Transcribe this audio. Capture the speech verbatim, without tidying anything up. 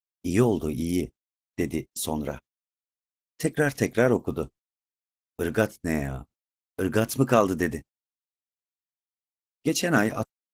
İyi oldu, iyi, dedi sonra. Tekrar tekrar okudu. Irgat ne ya? Irgat mı kaldı dedi. Geçen ay